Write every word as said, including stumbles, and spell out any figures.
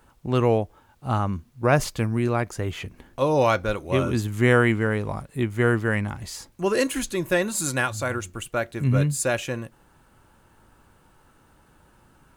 little um, rest and relaxation. Oh, I bet it was. It was very, very, very, very nice. Well, the interesting thing, this is an outsider's perspective, mm-hmm. but Session